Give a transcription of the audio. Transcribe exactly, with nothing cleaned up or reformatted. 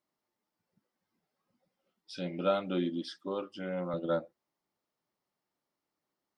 sembrandogli di scorgere una gran